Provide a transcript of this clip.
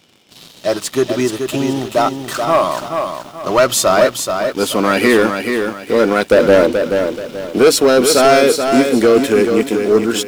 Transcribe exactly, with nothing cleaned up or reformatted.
at it's good to be the king dot com. The website, this one right here, go ahead and write that down. This website, you can go to it and you can order